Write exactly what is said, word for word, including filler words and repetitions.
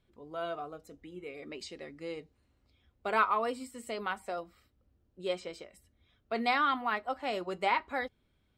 people love. I love to be there and make sure they're good. But I always used to say to myself, yes, yes, yes. But now I'm like, okay, with that person,